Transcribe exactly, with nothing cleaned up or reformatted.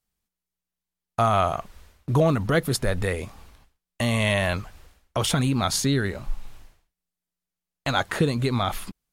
uh, going to breakfast that day, and I was trying to eat my cereal, and I couldn't get my